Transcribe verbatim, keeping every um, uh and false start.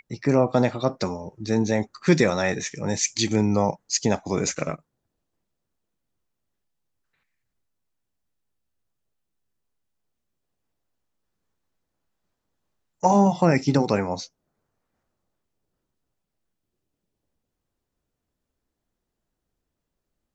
いくらお金かかっても全然苦ではないですけどね。自分の好きなことですから。ああ、はい、聞いたことあります。